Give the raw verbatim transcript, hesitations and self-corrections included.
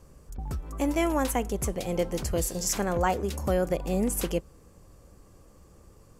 And then once I get to the end of the twist, I'm just going to lightly coil the ends to get